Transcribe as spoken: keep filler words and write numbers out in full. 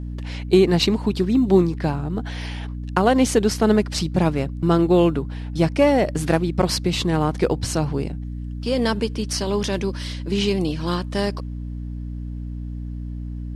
i našim chuťovým buňkám. Ale než se dostaneme k přípravě mangoldu, jaké zdraví prospěšné látky obsahuje? Je nabitý celou řadu výživných látek.